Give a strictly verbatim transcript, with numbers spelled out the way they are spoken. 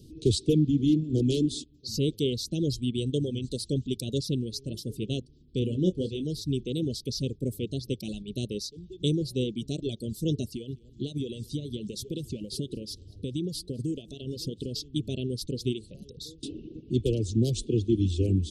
que estem vivint moments... Sé que estamos viviendo momentos complicados en nuestra sociedad, pero no podemos ni tenemos que ser profetas de calamidades. Hemos de evitar la confrontación, la violencia y el desprecio a los otros. Pedimos cordura para nosotros y para nuestros dirigentes. I per als nostres dirigents.